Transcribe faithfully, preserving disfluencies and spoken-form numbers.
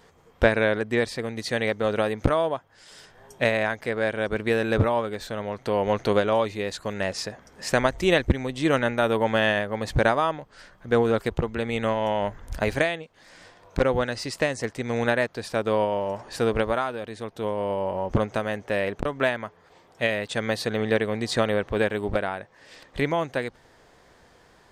per le diverse condizioni che abbiamo trovato in prova e anche per, per via delle prove che sono molto, molto veloci e sconnesse. Stamattina il primo giro non è andato come, come speravamo, abbiamo avuto qualche problemino ai freni, però poi in assistenza il team Munaretto è stato, è stato preparato e ha risolto prontamente il problema e ci ha messo nelle migliori condizioni per poter recuperare. Rimonta che